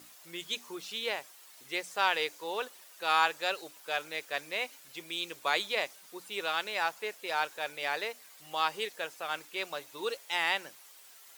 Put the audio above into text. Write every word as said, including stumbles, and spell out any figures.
मिगी खुशी ऐ जे साढ़े कोल कारगर उपकरणें कन्नै जमीन बाहियै उस्सी राह्‌ने आस्तै त्यार करने आह्‌ले माहिर करसानके मजदूर हैन।